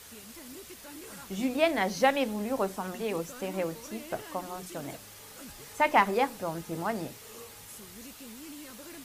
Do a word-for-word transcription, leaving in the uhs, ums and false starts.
Julienne n'a jamais voulu ressembler aux stéréotypes conventionnels. Sa carrière peut en témoigner.